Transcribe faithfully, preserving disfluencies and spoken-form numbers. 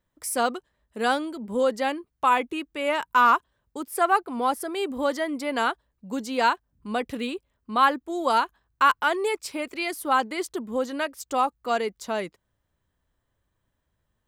सभ रंग, भोजन, पार्टी पेय आ उत्सवक मौसमी भोजन जेना गुजिया, मठरी, मालपुआ आ अन्य क्षेत्रीय स्वादिष्ट भोजनक स्टॉक करैत छथि।